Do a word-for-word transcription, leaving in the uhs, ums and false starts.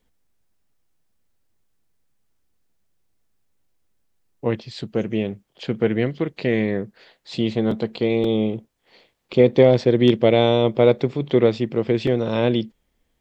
Oye, súper bien, súper bien porque sí se nota que, que te va a servir para, para tu futuro así profesional y